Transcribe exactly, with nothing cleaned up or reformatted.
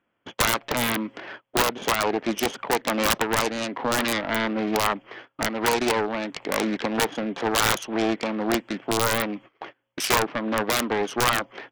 com website. If you just click on the upper right-hand corner on the uh, on the radio link, uh, you can listen to last week and the week before and the show from November as well.